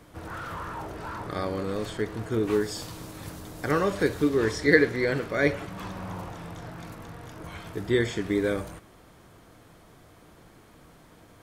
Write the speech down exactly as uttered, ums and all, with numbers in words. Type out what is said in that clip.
Oh, one of those freaking cougars. I don't know if the cougar is scared of you on a bike. The deer should be, though.